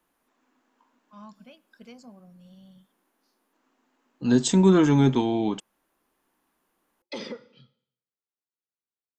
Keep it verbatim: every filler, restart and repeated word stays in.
아, 그래? 그래서 그러네. 내 친구들 중에도